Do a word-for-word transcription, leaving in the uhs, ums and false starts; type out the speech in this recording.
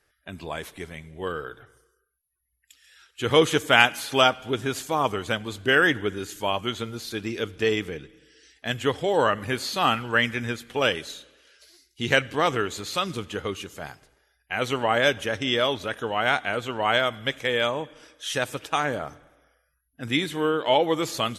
and life-giving word. Jehoshaphat slept with his fathers and was buried with his fathers in the city of David. And Jehoram, his son, reigned in his place. He had brothers, the sons of Jehoshaphat, Azariah, Jehiel, Zechariah, Azariah, Michael, Shephatiah. And these were all were the sons